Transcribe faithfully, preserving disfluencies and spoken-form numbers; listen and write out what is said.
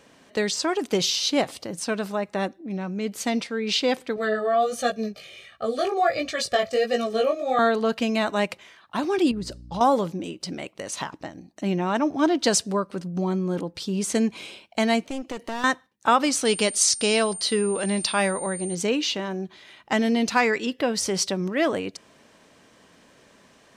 There's sort of this shift. It's sort of like that, you know, mid-century shift where we're all of a sudden a little more introspective and a little more looking at like, I want to use all of me to make this happen. You know, I don't want to just work with one little piece. And, and I think that that obviously gets scaled to an entire organization and an entire ecosystem, really.